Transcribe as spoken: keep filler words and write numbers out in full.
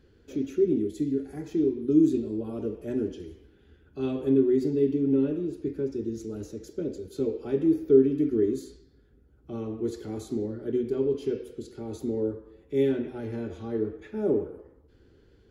Actually treating you, so you're actually losing a lot of energy. Uh, and the reason they do ninety is because it is less expensive. So I do thirty degrees, uh, which costs more. I do double chips, which costs more, and I have higher power.